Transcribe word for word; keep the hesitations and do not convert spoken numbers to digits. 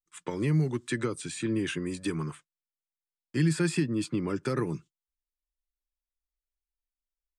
вполне могут тягаться с сильнейшими из демонов. Или соседний с ним Альтарон.